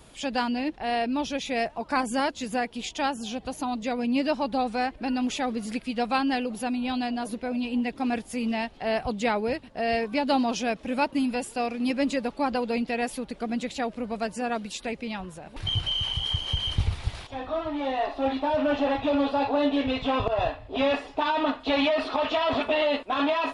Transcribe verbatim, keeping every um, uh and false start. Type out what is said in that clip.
sprzedany. E, może się okazać za jakiś czas, że to są oddziały niedochodowe, będą musiały być zlikwidowane lub zamienione na zupełnie inne komercyjne e, oddziały. E, wiadomo, że prywatny inwestor nie będzie dokładał do interesu, tylko będzie chciał próbować zarobić tutaj pieniądze. Szczególnie solidarność regionu Zagłębie Miedziowe jest tam, gdzie jest chociażby na miasto.